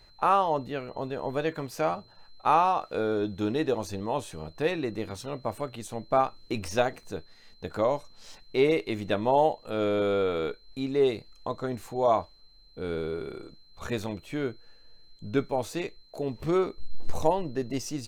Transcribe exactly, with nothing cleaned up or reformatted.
à, on, dire, on, on va dire comme ça, à euh, donner des renseignements sur un tel et des renseignements parfois qui ne sont pas exacts, d'accord? Et évidemment, euh, il est encore une fois euh, présomptueux de penser qu'on peut prendre des décisions